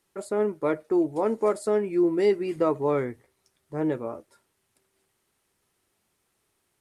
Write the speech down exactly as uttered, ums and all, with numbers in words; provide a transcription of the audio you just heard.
person, but to one person you may be the world. धन्यवाद.